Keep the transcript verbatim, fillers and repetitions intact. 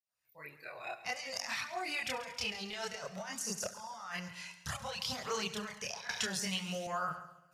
before you go up. And then how are you directing? I know that once it's on, probably can't really direct the actors anymore